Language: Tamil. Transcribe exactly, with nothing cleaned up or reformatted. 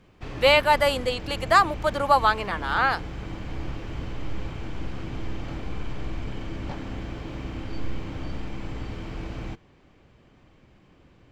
வேகாத இந்த இட்லிக்கு தான் முப்பது ரூபா வாங்கினானா?